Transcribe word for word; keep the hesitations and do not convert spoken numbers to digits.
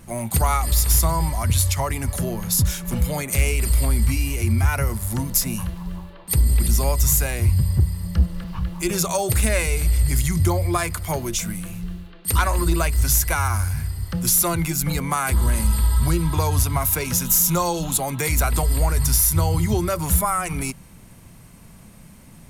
On crops, some are just charting a course from point A to point B, a matter of routine. Which is all to say, it is okay if you don't like poetry. I don't really like the sky. The sun gives me a migraine. Wind blows in my face. It snows on days I don't want it to snow. You will never find me